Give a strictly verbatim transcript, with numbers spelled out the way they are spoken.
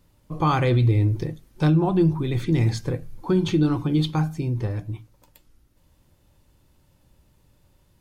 Appare evidente dal modo in cui le finestre coincidono con gli spazi interni.